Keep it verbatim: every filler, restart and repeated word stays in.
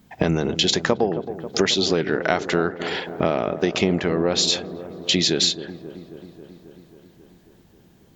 And then just a couple verses later, after uh, they came to arrest Jesus,